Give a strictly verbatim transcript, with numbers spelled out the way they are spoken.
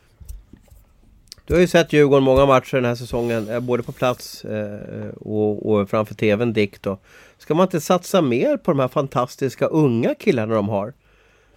Du har ju sett Djurgården många matcher den här säsongen, både på plats eh, och, och framför tvn, Dick då. Ska man inte satsa mer på de här fantastiska unga killarna de har?